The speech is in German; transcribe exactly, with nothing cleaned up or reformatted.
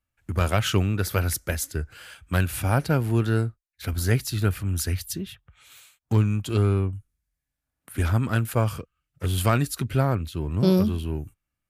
Überraschung, das war das Beste. Mein Vater wurde, ich glaube, sechzig oder fünfundsechzig und äh, wir haben einfach, also es war nichts geplant so, ne? Mhm. Also so,